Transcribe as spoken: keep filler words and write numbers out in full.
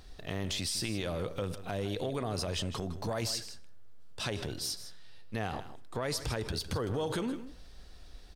and she's C E O of a organisation called Grace Papers. Now, Grace Papers, Prue, welcome.